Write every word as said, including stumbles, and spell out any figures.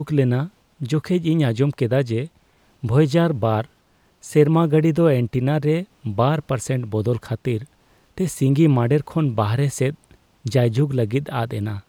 ᱞᱮᱱᱟ ᱡᱚᱠᱷᱮᱡ ᱤᱧ ᱟᱸᱡᱚᱢ ᱠᱮᱫᱟ ᱡᱮ ᱵᱷᱚᱭᱮᱡᱟᱨ ᱵᱟᱨ ᱥᱮᱨᱢᱟᱜᱟᱹᱰᱤ ᱫᱚ ᱮᱹᱱᱴᱤᱱᱟ ᱨᱮ ᱵᱟᱨ ᱯᱟᱨᱥᱮᱱᱴ ᱵᱚᱫᱚᱞ ᱠᱷᱟᱹᱛᱤᱨ ᱛᱮ ᱥᱤᱸᱜᱤ ᱢᱟᱺᱰᱮᱨ ᱠᱷᱚᱱ ᱵᱟᱦᱨᱮ ᱥᱮᱫ ᱡᱟᱭᱡᱩᱜᱽ ᱞᱟᱹᱜᱤᱫ ᱟᱫ ᱮᱱᱟ ᱾